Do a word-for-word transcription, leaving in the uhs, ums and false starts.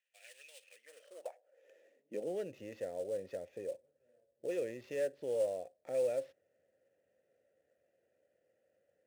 Evernote 用户吧，有个问题想要问一下 Phil， 我有一些做 iOS